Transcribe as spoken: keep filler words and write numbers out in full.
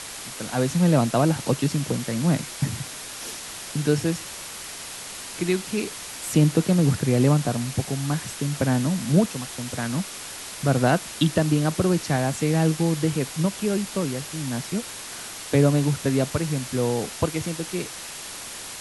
A veces me levantaba a las ocho y cincuenta y nueve. Entonces, creo que siento que me gustaría levantarme un poco más temprano, mucho más temprano, ¿verdad? Y también aprovechar a hacer algo de ejercicio. No quiero ir todavía al gimnasio, pero me gustaría, por ejemplo, porque siento que